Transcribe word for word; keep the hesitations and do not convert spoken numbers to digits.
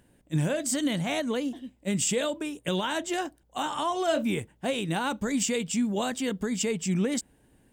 and Hudson and Hadley and Shelby, Elijah, all of you. Hey, now I appreciate you watching. I appreciate you listening.